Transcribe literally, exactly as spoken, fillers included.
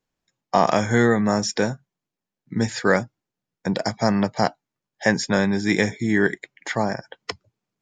are Ahura Mazda, Mithra, and Apam-napat, hence known as the Ahuric triad.